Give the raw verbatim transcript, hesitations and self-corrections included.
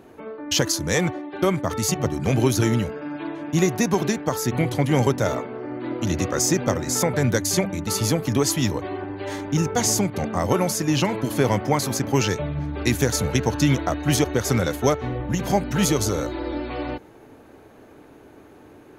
Chaque semaine, Tom participe à de nombreuses réunions. Il est débordé par ses comptes rendus en retard. Il est dépassé par les centaines d'actions et décisions qu'il doit suivre. Il passe son temps à relancer les gens pour faire un point sur ses projets. Et faire son reporting à plusieurs personnes à la fois lui prend plusieurs heures.